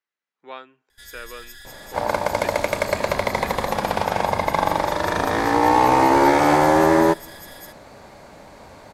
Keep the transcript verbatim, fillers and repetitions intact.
One seven four six zero six.